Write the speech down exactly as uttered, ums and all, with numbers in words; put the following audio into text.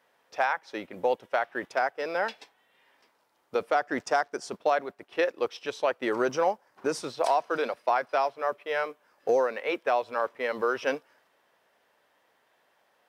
tack, so you can bolt a factory tack in there. The factory tack that's supplied with the kit looks just like the original. This is offered in a five thousand R P M or an eight thousand R P M version.